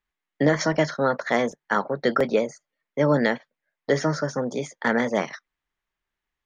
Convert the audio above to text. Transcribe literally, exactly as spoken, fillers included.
neuf cent quatre-vingt-treize A route de Gaudiès, zéro neuf, deux cent soixante-dix à Mazères